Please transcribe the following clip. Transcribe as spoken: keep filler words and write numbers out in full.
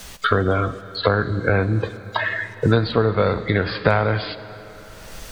for the start and end. And then sort of a, you know, status